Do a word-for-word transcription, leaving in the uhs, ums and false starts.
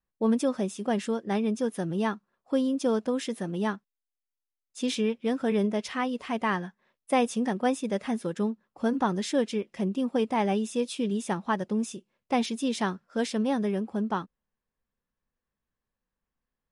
我们就很习惯说男人就怎么样，婚姻就都是怎么样。其实人和人的差异太大了，在情感关系的探索中，捆绑的设置肯定会带来一些去理想化的东西，但实际上和什么样的人捆绑，